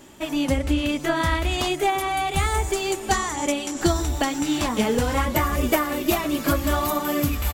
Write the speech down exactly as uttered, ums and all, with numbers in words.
Hai divertito a ridere, a ti fare in compagnia. E allora dai, dai, vieni con noi.